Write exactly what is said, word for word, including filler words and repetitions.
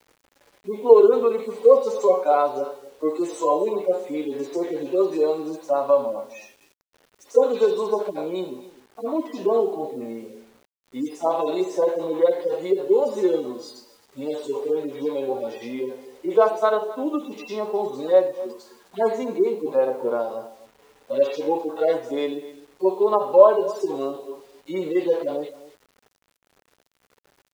implorando-lhe que fosse à sua casa, porque sua única filha, de cerca de doze anos, estava à morte. Estando Jesus a caminho, a multidão o comprimia. E estava ali certa mulher que havia doze anos, vinha sofrendo de uma hemorragia, e gastara tudo o que tinha com os médicos, mas ninguém pudera curá-la. Ela chegou por trás dele, tocou na borda do seu manto, e imediatamente